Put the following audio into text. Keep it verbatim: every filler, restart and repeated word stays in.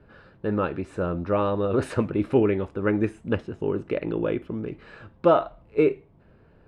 There might be some drama or somebody falling off the ring. This metaphor is getting away from me. But it